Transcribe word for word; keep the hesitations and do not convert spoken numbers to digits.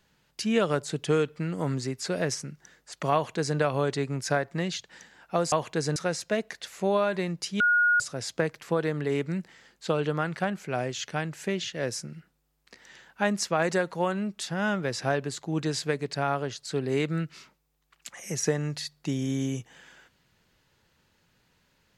Tiere zu töten, um sie zu essen. Es braucht es in der heutigen Zeit nicht. Aus braucht es Respekt vor den Tieren, aus Respekt vor dem Leben, sollte man kein Fleisch, kein Fisch essen. Ein zweiter Grund, weshalb es gut ist, vegetarisch zu leben, sind die